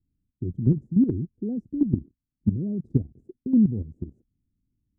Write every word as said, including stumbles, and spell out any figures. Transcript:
which makes you less busy. Mail checks, invoices,